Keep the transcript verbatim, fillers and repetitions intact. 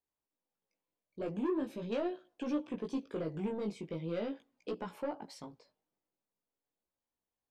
La glume inférieure, toujours plus petite que la glumelle supérieure, est parfois absente.